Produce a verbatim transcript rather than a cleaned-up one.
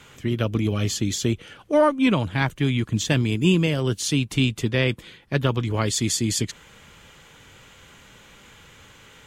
three W I C C. Or you don't have to. You can send me an email at c t today at w i c c six.